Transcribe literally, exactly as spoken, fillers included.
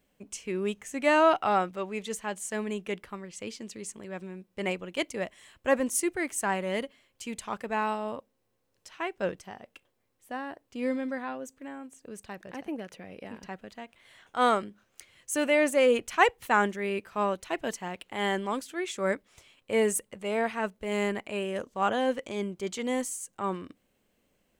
two weeks ago, um, but we've just had so many good conversations recently. We haven't been able to get to it, but I've been super excited to talk about Typotech. Is that, do you remember how it was pronounced? It was Typotech. I think that's right, yeah. Typotech. Um, so there's a type foundry called Typotech, and long story short is there have been a lot of indigenous um,